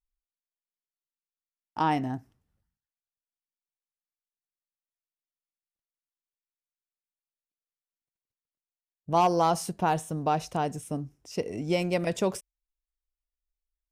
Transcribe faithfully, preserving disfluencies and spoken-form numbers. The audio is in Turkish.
Aynen. Vallahi süpersin, baş tacısın. Şey, yengeme çok